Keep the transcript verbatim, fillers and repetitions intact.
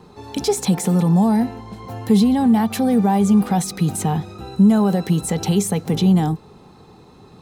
It just takes a little more. Pagino Naturally Rising Crust Pizza. No other pizza tastes like Pagino.